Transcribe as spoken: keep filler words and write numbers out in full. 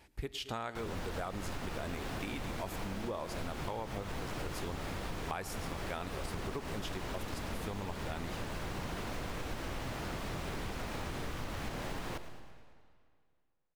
Pitch-Tage und bewerben sich mit einer Idee, die oft nur aus einer PowerPoint-Präsentation, meistens noch gar nicht aus dem Produkt entsteht, oft ist die Firma noch gar nicht